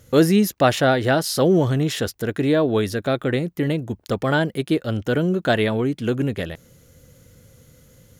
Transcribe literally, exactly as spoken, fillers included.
अझीज पाशा ह्या संवहनी शस्त्रक्रिया वैजकाकडेन तिणें गुप्तपणान एके अंतरंग कार्यावळींत लग्न केलें.